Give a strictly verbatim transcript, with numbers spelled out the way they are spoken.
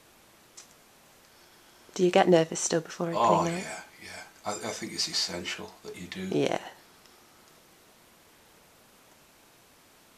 Do you get nervous still before opening oh, night? Oh yeah, yeah. I, I think it's essential that you do. Yeah.